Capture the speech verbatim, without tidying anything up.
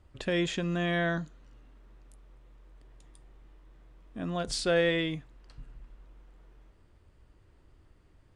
rotation there. And let's say